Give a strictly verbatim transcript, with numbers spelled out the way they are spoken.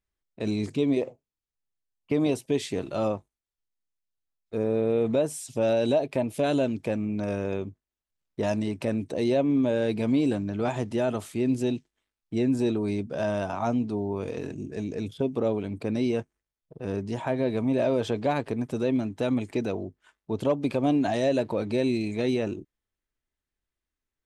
الكيمياء. كيمياء سبيشال، اه. آه، بس فلا كان فعلا كان آه، يعني كانت ايام آه، جميلة ان الواحد يعرف ينزل ينزل ويبقى عنده ال- ال- الخبرة والامكانية. آه، دي حاجة جميلة قوي، اشجعك ان انت دايما تعمل كده و... وتربي كمان عيالك واجيال جاية.